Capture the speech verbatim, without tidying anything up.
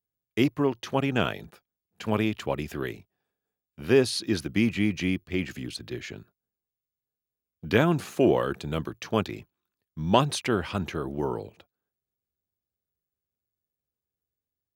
April twenty-ninth, twenty twenty-three. This is the B G G Page Views edition. Down four to number twenty, Monster Hunter World.